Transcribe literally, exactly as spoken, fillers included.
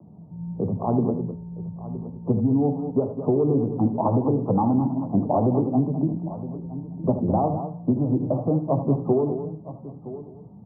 It is audible. Did you know your soul is an audible phenomenon, an audible entity? That love, which is the essence of the soul,